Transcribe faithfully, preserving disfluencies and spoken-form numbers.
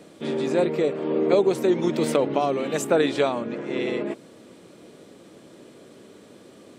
Dizer que eu gostei muito de São Paulo nesta região e